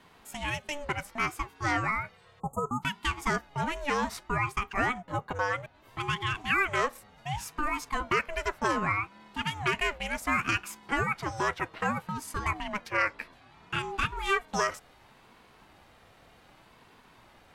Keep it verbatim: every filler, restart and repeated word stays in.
See anything but its massive flower? A bubble that gives off blue and yellow spores that draw in Pokemon. When they get near enough, these spores go back into the flower, giving Mega Venusaur X power to launch a powerful Solar Beam attack. And then we have Blast